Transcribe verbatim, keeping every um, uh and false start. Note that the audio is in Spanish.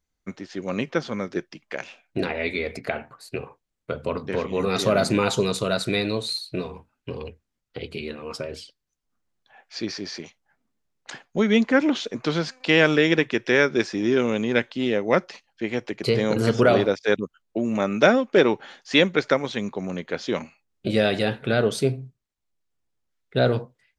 Antis y bonitas son las de Tikal, No, hay que eticar, pues no. Pues Por, por, por unas horas más, definitivamente. unas horas menos, no, no. Hay que ir nomás a eso. Sí, sí, sí. Muy bien, Carlos. Entonces, qué alegre que te hayas decidido venir aquí a Guate. Fíjate que Sí, tengo andas que salir a apurado. hacer un mandado, pero siempre estamos en comunicación. Ya, ya, claro, sí, claro.